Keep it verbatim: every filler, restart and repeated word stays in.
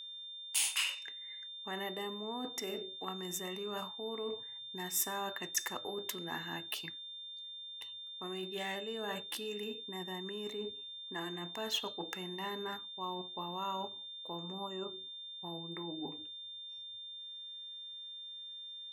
Wanadamu wote wamezaliwa huru na sawa katika utu na haki. Wamejaliwa akili na dhamiri na wanapaswa kupendana wao kwa wao kwa moyo wa undugu.